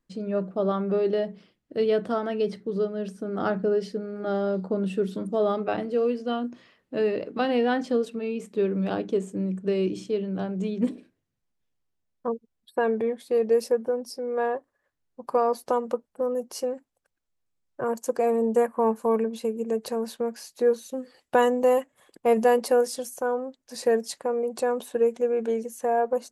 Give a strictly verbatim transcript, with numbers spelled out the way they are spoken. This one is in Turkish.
işin yok falan böyle e, yatağına geçip uzanırsın, arkadaşınla konuşursun falan. Bence o yüzden e, ben evden çalışmayı istiyorum ya, kesinlikle iş yerinden değil. Ama sen büyük şehirde yaşadığın için ve o kaostan bıktığın için artık evinde konforlu bir şekilde çalışmak istiyorsun. Ben de evden çalışırsam dışarı çıkamayacağım. Sürekli bir bilgisayar baş